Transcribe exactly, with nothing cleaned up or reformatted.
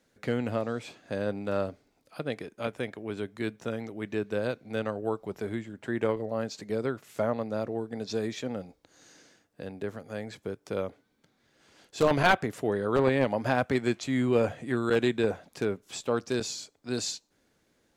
coon hunters, and uh, I think it I think it was a good thing that we did that. And then our work with the Hoosier Tree Dog Alliance together, founding that organization and and different things. But uh, so I'm happy for you. I really am. I'm happy that you uh, you're ready to, to start this this